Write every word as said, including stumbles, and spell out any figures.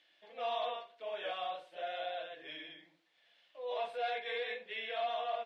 Natt går jag sädung och sägen dia